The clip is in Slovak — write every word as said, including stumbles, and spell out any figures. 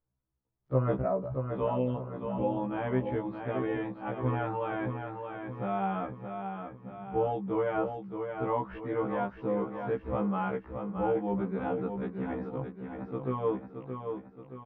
To je pravda. To, to, to bolo najväčšie úskalie, ako náhle sa bol dojazd troch, štyroch jazdcov, Sepp van Mark bol vôbec rád za tretie miesto. A toto